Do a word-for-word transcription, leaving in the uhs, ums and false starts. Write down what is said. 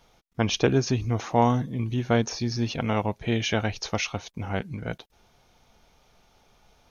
Man stelle sich nur vor, inwieweit sie sich an europäische Rechtsvorschriften halten wird.